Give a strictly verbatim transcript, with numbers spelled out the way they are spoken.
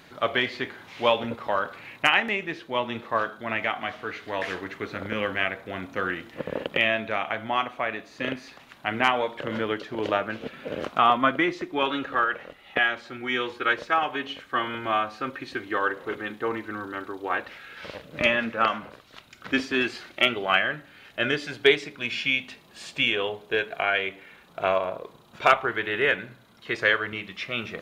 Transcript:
a basic welding cart. Now I made this welding cart when I got my first welder, which was a Miller-Matic one thirty, and uh, I've modified it since. I'm now up to a Miller two eleven. Uh, my basic welding cart has some wheels that I salvaged from uh, some piece of yard equipment, don't even remember what. And um, this is angle iron, and this is basically sheet steel that I uh, pop riveted in in case I ever need to change it.